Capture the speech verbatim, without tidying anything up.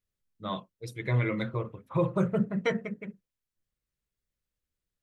No, explícamelo mejor, por favor.